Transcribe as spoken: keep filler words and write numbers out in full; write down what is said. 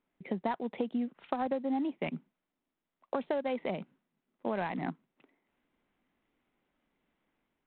because that will take you farther than anything. Or so they say. What do I know?